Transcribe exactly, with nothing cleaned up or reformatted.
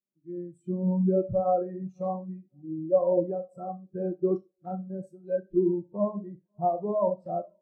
به سوی پریشانی میآید سمت دشمن مثل طوفانی، حواست